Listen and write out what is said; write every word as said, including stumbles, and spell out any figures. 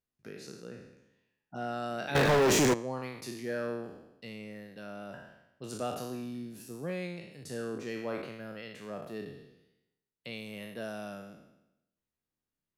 basically. Uh, I issued a warning to Joe and uh, was about to leave the ring until Jay White came out and interrupted. And uh,